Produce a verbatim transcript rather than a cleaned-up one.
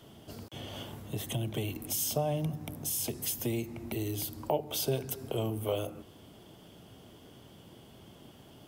is going to be sine sixty is opposite over